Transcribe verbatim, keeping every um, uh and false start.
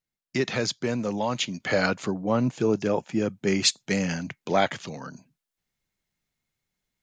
It has been the launching pad for one Philadelphia-based band, Blackthorn.